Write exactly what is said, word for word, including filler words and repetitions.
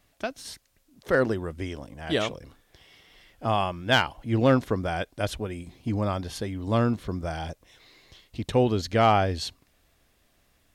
that's fairly revealing, actually. Yeah. Um, now, you learn from that. That's what he, he went on to say. You learn from that. He told his guys,